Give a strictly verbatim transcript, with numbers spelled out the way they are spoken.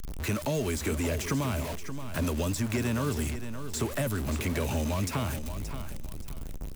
can always go the extra mile, and the ones who get in early so everyone can go home on time.